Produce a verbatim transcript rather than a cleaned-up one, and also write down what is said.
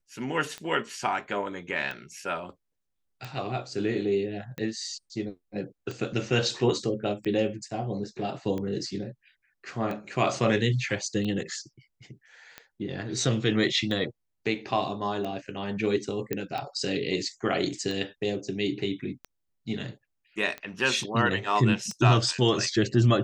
some more sports talk going again. So. Oh, absolutely, yeah. It's, you know, the, the first sports talk I've been able to have on this platform, and it's, you know, quite quite fun and interesting, and it's yeah, it's something which, you know, big part of my life, and I enjoy talking about. So it's great to be able to meet people who, you know, yeah, and just learning you know, all this stuff. Love sports like, just as much